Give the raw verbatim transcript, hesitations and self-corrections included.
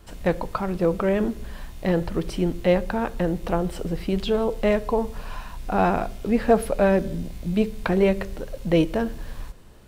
echocardiogram and routine echo and transesophageal echo. Uh, we have a big collect data